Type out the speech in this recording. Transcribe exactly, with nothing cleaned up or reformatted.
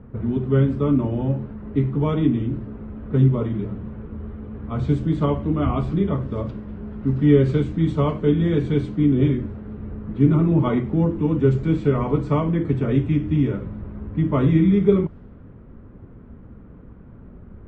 Youth bench ਦਾ ਨਾਂ ਇੱਕ ਵਾਰੀ ਨਹੀਂ ਕਈ ਵਾਰੀ ਲਿਆ। ਐਸਐਸਪੀ ਸਾਹਿਬ ਤੋਂ ਮੈਂ ਆਸ ਨਹੀਂ ਰੱਖਦਾ, ਕਿਉਂਕਿ ਐਸਐਸਪੀ ਸਾਹਿਬ ਪਹਿਲੇ ਐਸਐਸਪੀ ਨੇ ਜਿਨ੍ਹਾਂ ਨੂੰ ਹਾਈ ਕੋਰਟ ਤੋਂ ਜਸਟਿਸ ਸ਼ਰਾਵਤ ਸਾਹਿਬ ਨੇ ਖਿਚਾਈ ਕੀਤੀ ਹੈ ਕਿ ਭਾਈ ਇਲੀਗਲ